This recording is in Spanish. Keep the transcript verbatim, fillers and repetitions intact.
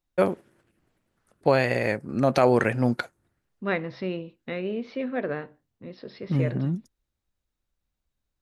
pues no te aburres nunca. Bueno, sí, ahí sí es verdad, eso sí es cierto. Ujú.